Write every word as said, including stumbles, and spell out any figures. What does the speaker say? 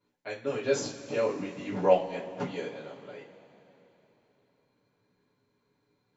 I know it just felt really wrong and weird, and I'm like,